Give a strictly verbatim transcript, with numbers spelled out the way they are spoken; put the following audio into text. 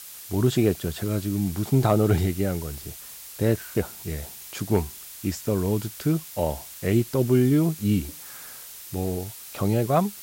모르시겠죠? 제가 지금 무슨 단어를 얘기한 건지. death, 예, 죽음. is the road to a, A W E. 뭐 경외감,